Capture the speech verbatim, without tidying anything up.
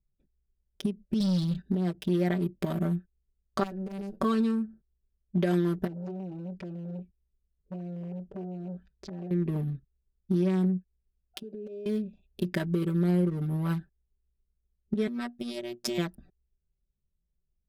ki pii me akira i poto kot bene konyo dongo pa jami mukene calo lum, yen ki lee i kabedo ma orumowa gin ma pire tek.